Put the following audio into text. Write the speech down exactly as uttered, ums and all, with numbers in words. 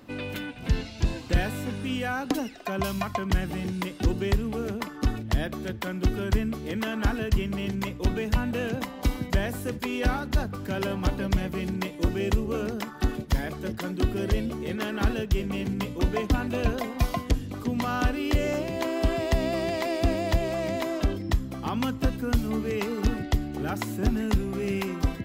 දැස පියාගත් කල මට මැවෙන්නේ ඔබෙරුව ඇත්ත කඳු කරෙන් එන නලගෙනෙන්නේ ඔබේ හඬ දැස පියාගත් කල මට මැවෙන්නේ ඔබෙරුව ඇත්ත කඳු කරෙන් එන නලගෙනෙන්නේ ඔබේ හඬ කුමාරියේ අමතක නොවේ ලස්සන රුවේ